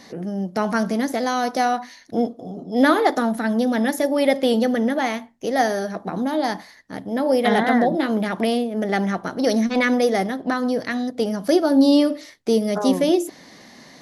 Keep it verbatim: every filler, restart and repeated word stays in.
Toàn phần thì nó sẽ lo cho, nói là toàn phần nhưng mà nó sẽ quy ra tiền cho mình đó bà, kiểu là học bổng đó là à, nó quy ra là trong À, bốn năm mình học đi, mình làm mình học ví dụ như hai năm đi là nó bao nhiêu, ăn tiền học phí bao nhiêu, tiền à, chi ừ. phí